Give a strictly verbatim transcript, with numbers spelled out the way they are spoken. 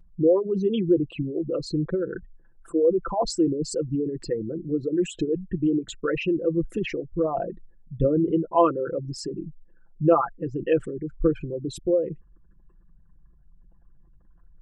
nor was any ridicule thus incurred, for the costliness of the entertainment was understood to be an expression of official pride, done in honor of the city, not as an effort of personal display.